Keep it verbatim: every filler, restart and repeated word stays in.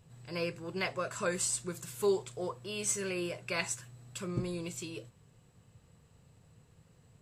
enabled network hosts with default or easily guessed community